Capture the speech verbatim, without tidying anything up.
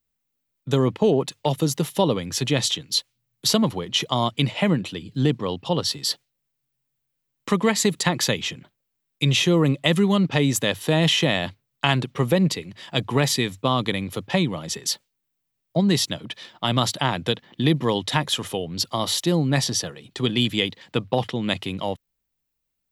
The report offers the following suggestions, some of which are inherently liberal policies. Progressive taxation, ensuring everyone pays their fair share and preventing aggressive bargaining for pay rises. On this note, I must add that liberal tax reforms are still necessary to alleviate the bottlenecking of